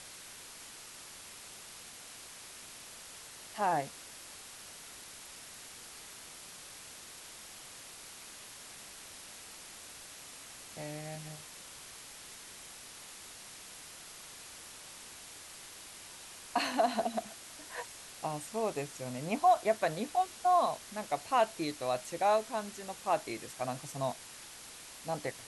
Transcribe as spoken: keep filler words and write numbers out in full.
はい。えー、あ、そうですよね。日本、やっぱ日本のなんかパーティーとは違う感じのパーティーですか？なんかその、なんていうか